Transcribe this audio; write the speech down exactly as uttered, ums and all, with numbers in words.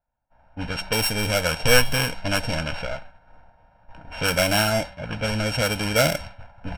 we just basically have our character and our camera shot. So by now, everybody knows how to do that.